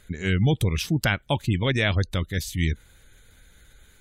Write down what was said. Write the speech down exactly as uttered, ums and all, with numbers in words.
motoros futár, aki vagy elhagyta a kesztyűjét,